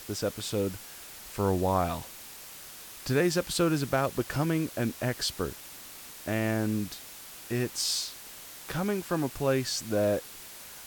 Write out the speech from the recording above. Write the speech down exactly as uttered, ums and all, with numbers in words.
this episode for a while. Today's episode is about becoming an expert, and it's coming from a place that